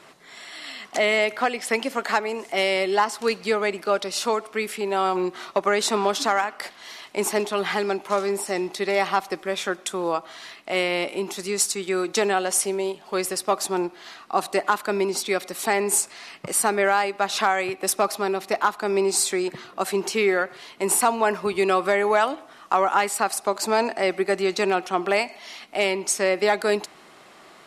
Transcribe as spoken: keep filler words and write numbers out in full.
Uh, colleagues, thank you for coming. Uh, last week you already got a short briefing on Operation Mosharak in central Helmand province, and today I have the pleasure to uh, introduce to you General Azimi, who is the spokesman of the Afghan Ministry of Defense, Samirai Bashari, the spokesman of the Afghan Ministry of Interior, and someone who you know very well, our I S A F spokesman, uh, Brigadier General Tremblay, and uh, they are going to